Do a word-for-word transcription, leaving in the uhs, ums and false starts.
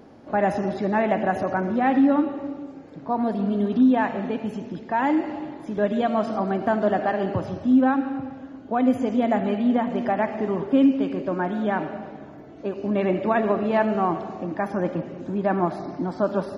para solucionar el atraso cambiario, cómo disminuiría el déficit fiscal, si lo haríamos aumentando la carga impositiva, cuáles serían las medidas de carácter urgente que tomaría un eventual gobierno en caso de que estuviéramos nosotros